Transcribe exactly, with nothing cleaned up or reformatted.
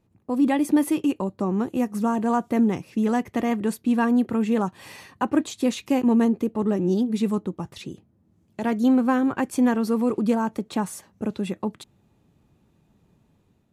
Povídali jsme si i o tom, jak zvládala temné chvíle, které v dospívání prožila a proč těžké momenty podle ní k životu patří. Radím vám, ať si na rozhovor uděláte čas, protože občas